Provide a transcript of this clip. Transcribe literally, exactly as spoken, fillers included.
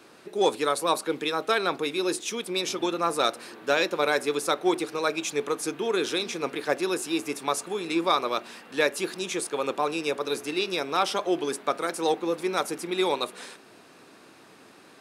В Ярославском перинатальном появилась чуть меньше года назад. До этого ради высокотехнологичной процедуры женщинам приходилось ездить в Москву или Иваново. Для технического наполнения подразделения наша область потратила около двенадцати миллионов.